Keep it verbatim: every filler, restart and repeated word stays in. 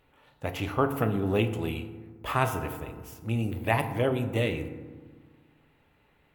that she heard from you lately positive things, meaning that very day